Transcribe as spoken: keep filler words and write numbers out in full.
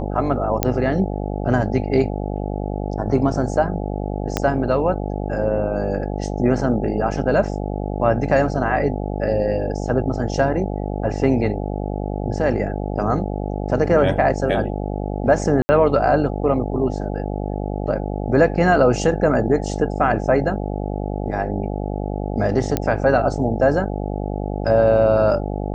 محمد او طفل يعني، انا هديك ايه، هديك مثلا سهم، السهم دوت آه تشتري مثلا ب عشرة آلاف، وهديك عليه مثلا عائد آه ثابت مثلا شهري ألفين جنيه مثال يعني، تمام. فده كده بديك تمام عائد ثابت عليه، حلو. بس من ده برضه اقل خطوره من كل السندات. طيب بيقول لك هنا لو الشركه ما قدرتش تدفع الفايده، يعني ما قدرتش تدفع الفايده على اسهم ممتازه، آه